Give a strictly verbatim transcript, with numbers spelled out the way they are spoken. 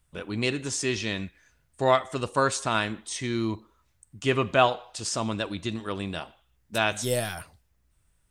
bit. We made a decision for for the first time to give a belt to someone that we didn't really know. That's yeah.